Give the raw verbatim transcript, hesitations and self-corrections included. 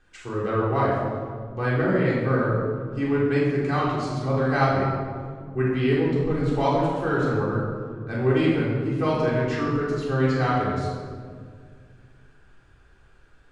for a better wife. By marrying her, he would make the Countess, his mother, happy, would be able to put his father's affairs in order, and would even, he felt it, ensure Princess Mary's happiness.